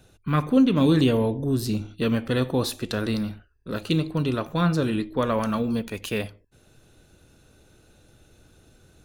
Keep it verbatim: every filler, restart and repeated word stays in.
Makundi mawili ya wauguzi yamepelekwa hospitalini, lakini kundi la kwanza lilikuwa la wanaume pekee.